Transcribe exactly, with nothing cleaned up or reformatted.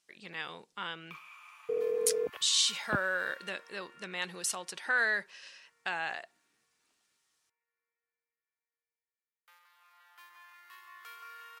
you know, um, she, her, the, the, the man who assaulted her, uh,